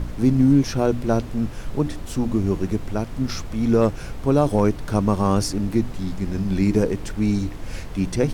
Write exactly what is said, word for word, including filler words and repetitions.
Vinylschallplatten und zugehörige Plattenspieler, Polaroid-Kameras im gediegenen Lederetui. Die Technik